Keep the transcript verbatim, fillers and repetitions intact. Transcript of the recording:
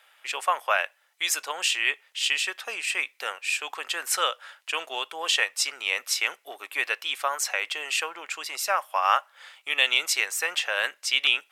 税收放缓。与此同时，实施退税等纾困政策，中国多省今年前五个月的地方财政收入出现下滑，云南年减三成，吉林